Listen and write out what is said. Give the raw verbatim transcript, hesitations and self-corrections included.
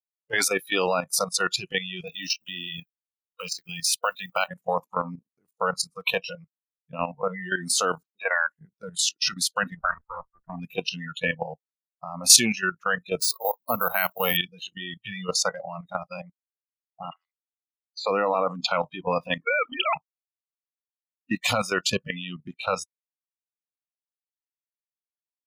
because they feel like since they're tipping you that you should be basically sprinting back and forth from, for instance, the kitchen. You know, when you're going to serve dinner, they should be sprinting back and forth from the kitchen to your table. Um, as soon as your drink gets under halfway, they should be getting you a second one, kind of thing. Uh, so there are a lot of entitled people that think that, you know, because they're tipping you, because